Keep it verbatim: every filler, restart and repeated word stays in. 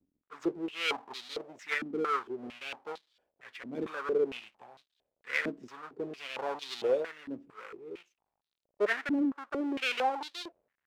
Se puso el primer diciembre de su mandato a chamar la guerra militar. Espérate, si nunca nos agarramos de la guerra, no fregues. Pero también un papel muy legal,